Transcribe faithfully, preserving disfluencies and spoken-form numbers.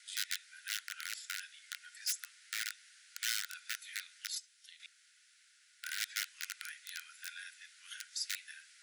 ألف وأربعمائة وثلاث وخمسين